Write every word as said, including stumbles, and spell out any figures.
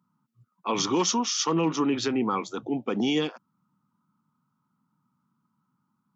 Els gossos són els únics animals de companyia